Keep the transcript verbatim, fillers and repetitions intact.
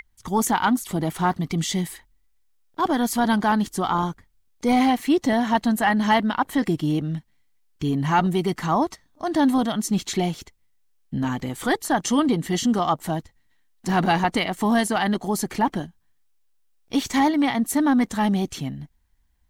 große Angst vor der Fahrt mit dem Schiff. Aber das war dann gar nicht so arg. Der Herr Fiete hat uns einen halben Apfel gegeben. Den haben wir gekaut und dann wurde uns nicht schlecht. Na, der Fritz hat schon den Fischen geopfert. Dabei hatte er vorher so eine große Klappe. Ich teile mir ein Zimmer mit drei Mädchen.